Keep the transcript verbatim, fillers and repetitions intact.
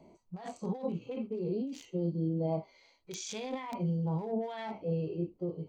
بس هو بيحب يعيش في الشارع اللي هو